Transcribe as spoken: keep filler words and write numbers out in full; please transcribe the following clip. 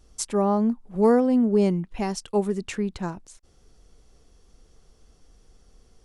Strong, whirling wind passed over the treetops.